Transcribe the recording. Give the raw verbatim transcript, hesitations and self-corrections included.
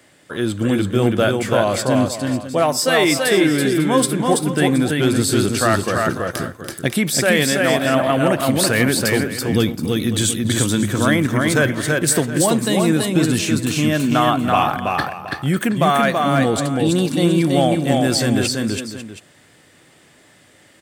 is going to build that trust. And what I'll say, too, is the most important thing in this business is a track record. I keep saying it, and I want to keep saying it until it just becomes ingrained in people's head. It's the one thing in this business you cannot buy. You can buy almost anything you want in this industry.